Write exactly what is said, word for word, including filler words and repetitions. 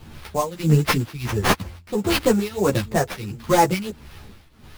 Quality meats and cheeses. Complete the meal with a Pepsi. Grab any